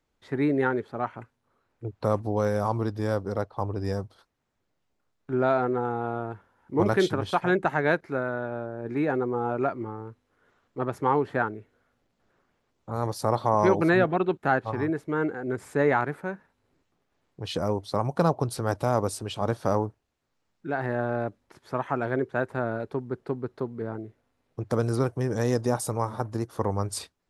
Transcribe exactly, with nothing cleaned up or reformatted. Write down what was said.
شيرين يعني بصراحة. طب وعمرو دياب، ايه رايك في عمرو دياب؟ لا انا ممكن مالكش ترشح لي مش انت حاجات ل... ليه انا ما لا ما ما بسمعوش يعني. انا وفي بصراحه اغنية وفي برضو بتاعت آه. شيرين اسمها نساي، عارفها؟ مش قوي بصراحه، ممكن انا كنت سمعتها بس مش عارفها قوي. لا هي بصراحة الاغاني بتاعتها توب التوب التوب يعني. انت بالنسبه لك مين هي دي احسن واحد حد ليك في الرومانسي؟